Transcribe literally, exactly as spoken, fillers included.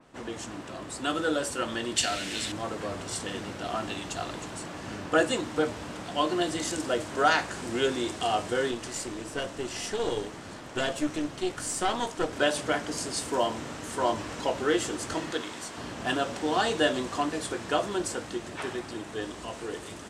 traditional terms. Nevertheless, there are many challenges. I'm not about to say that there aren't any challenges. Mm-hmm. But I think where organizations like BRAC really are very interesting is that they show that you can take some of the best practices from, from corporations, companies, and apply them in contexts where governments have typically been operating.